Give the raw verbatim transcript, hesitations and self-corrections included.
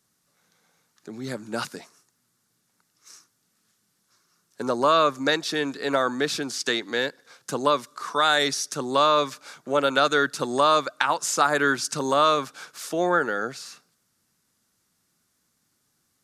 then we have nothing. And the love mentioned in our mission statement, to love Christ, to love one another, to love outsiders, to love foreigners,